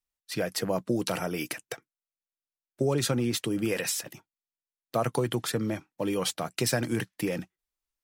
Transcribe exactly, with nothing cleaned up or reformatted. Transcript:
sijaitsevaa puutarhaliikettä. Puolisoni istui vieressäni. Tarkoituksemme oli ostaa kesän yrttien